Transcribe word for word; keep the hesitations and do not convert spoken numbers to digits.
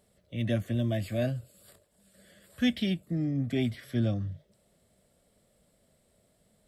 in the film as well. Pretty great film.